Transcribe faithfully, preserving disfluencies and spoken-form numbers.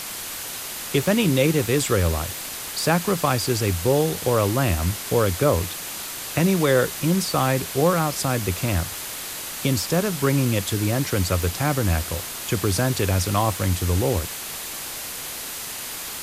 If any native Israelite sacrifices a bull or a lamb or a goat anywhere inside or outside the camp, instead of bringing it to the entrance of the tabernacle to present it as an offering to the Lord,